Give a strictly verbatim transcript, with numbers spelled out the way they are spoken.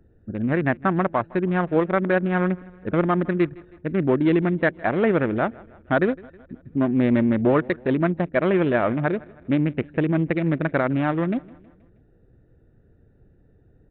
මෙතන හරි නැත්නම් මට පස්සේදී මෙයාව කෝල් කරන්න බැහැ න්යාලුනේ. එතකොට මම මෙතනදී එතන බොඩි එලිමන්ට් එකක් ඇරලා ඉවර වෙලා හරිද? මේ මේ මේ බෝල්ට් ටෙක්ස් එලිමන්ට් එකක් ඇරලා ඉවරලා යාළුවනේ හරිද? මේ මේ ටෙක්ස් එලිමන්ට් එකෙන් මෙතන කරන්න යාළුවනේ